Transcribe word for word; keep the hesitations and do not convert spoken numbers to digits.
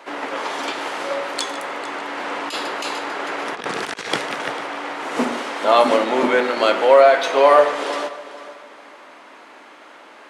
Now I'm going to move into my borax door.